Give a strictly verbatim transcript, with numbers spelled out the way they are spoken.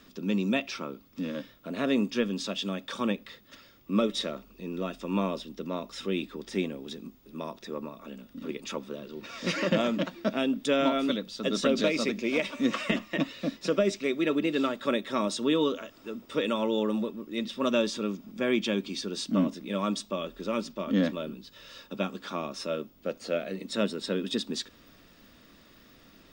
the Mini Metro. Yeah. And having driven such an iconic motor in Life on Mars with the Mark three Cortina, or was it Mark two or Mark, I don't know, probably get in trouble for that as well. um, and um, Mark Phillips and, and the so Princess, basically, yeah. So basically, you know, we need an iconic car, so we all put in our oar, and it's one of those sort of very jokey sort of Spartacus, mm. you know, I'm Spartacus, because I'm Spartacus yeah. moments about the car, so, but uh, in terms of, so it was just mis